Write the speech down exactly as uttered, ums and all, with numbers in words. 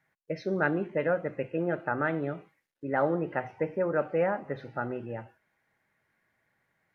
Es un mamífero de pequeño tamaño y la única especie europea de su familia.